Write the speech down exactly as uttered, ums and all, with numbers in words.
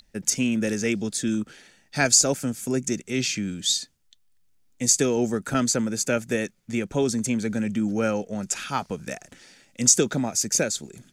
a team that is able to have self-inflicted issues and still overcome some of the stuff that the opposing teams are going to do well on top of that and still come out successfully.